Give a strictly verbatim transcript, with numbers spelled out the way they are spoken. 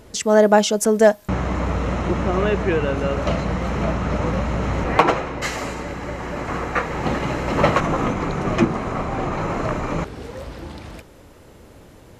Çalışmaları başlatıldı. Kurtarma yapıyor herhalde adam.